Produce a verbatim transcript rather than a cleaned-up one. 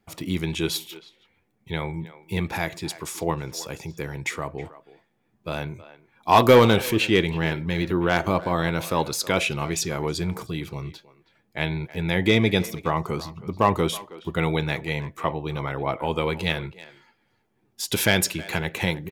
to even just, you know, impact his performance, I think they're in trouble. But I'll go on an officiating rant, maybe to wrap up our N F L discussion. Obviously, I was in Cleveland, and in their game against the Broncos, the Broncos were going to win that game probably no matter what. Although, again, Stefanski kind of